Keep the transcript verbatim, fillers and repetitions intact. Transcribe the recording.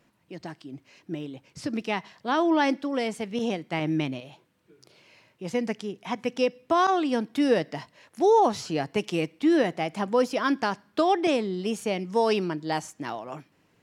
jotakin meille. Se, mikä laulaen tulee, se viheltäen menee. Ja sen takia hän tekee paljon työtä, vuosia tekee työtä, että hän voisi antaa todellisen voiman läsnäolon.